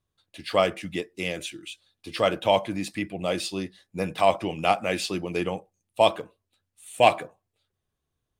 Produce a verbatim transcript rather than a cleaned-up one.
to try to get answers, to try to talk to these people nicely, and then talk to them not nicely when they don't. Fuck them. Fuck them.